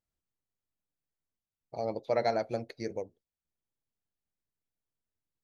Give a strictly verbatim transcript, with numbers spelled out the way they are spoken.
انا بتفرج على افلام كتير برضه.